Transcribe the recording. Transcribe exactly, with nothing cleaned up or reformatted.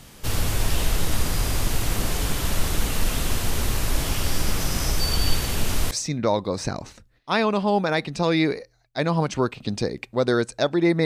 I've seen it all go south. I own a home and I can tell you, I know how much work it can take, whether it's everyday maintenance